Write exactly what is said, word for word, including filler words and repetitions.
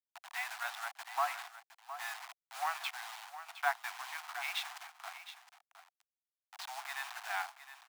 the day of the resurrected life is born through the fact that we're new creation. So we'll get into that.